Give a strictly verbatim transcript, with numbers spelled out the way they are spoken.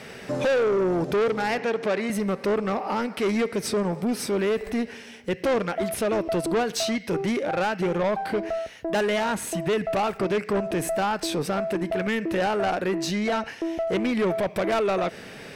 Oh, torna Ether Parisi, ma torno anche io che sono Bussoletti e torna il salotto sgualcito di Radio Rock dalle assi del palco del Contestaccio, Sante Di Clemente alla regia, Emilio Pappagallo alla